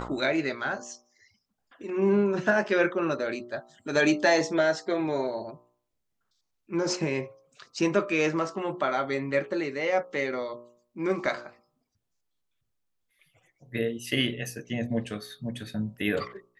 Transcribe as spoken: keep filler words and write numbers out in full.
jugar y demás, nada que ver con lo de ahorita. Lo de ahorita es más como, no sé, siento que es más como para venderte la idea, pero no encaja. Ok, sí, eso tienes muchos, mucho sentido.